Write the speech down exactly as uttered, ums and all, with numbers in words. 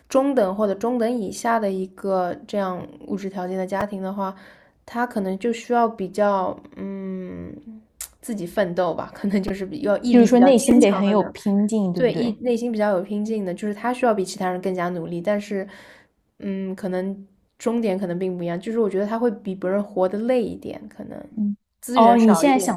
中等或者中等以下的一个这样物质条件的家庭的话，他可能就需要比较嗯自己奋斗吧，可能就是要毅力，就是说内心得很有拼劲，对不对？对，内心比较有拼劲的，就是他需要比其他人更加努力，但是嗯可能终点可能并不一样，就是我觉得他会比别人活得累一点，可能资源少一点。哦，你现在想